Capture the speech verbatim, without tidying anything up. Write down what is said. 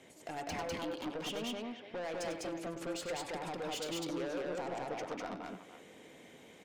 uh, Tower Inc Publishing, where I take them from first draft to published in a year without a drama.